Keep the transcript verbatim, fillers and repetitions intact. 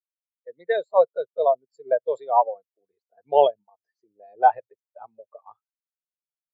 Et miten jos alettaisiin pelaa nyt silleen tosi avoin pudista, että molemmat silleen lähetetään mukaan?